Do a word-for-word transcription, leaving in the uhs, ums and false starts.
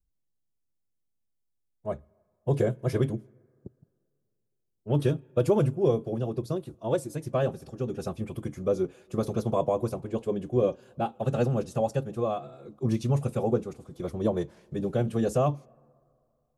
Ouais. Ok, moi je savais tout. Ok. Bah tu vois, moi du coup, euh, pour revenir au top cinq, en vrai, c'est c'est vrai que c'est pareil, en fait, c'est trop dur de classer un film, surtout que tu le bases, tu bases ton classement par rapport à quoi, c'est un peu dur, tu vois, mais du coup, euh, bah en fait, t'as raison, moi je dis Star Wars quatre, mais tu vois, euh, objectivement, je préfère Rogue One, tu vois, je trouve qu'il est vachement meilleur, mais, mais donc quand même, tu vois, il y a ça.